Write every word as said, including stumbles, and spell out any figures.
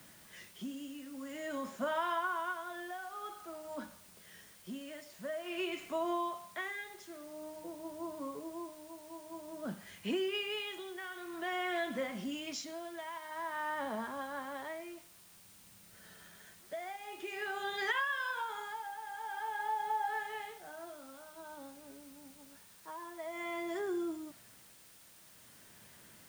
He will follow through. He is faithful and true. He's not a man that he should lie. Thank you, Lord. Oh, hallelujah.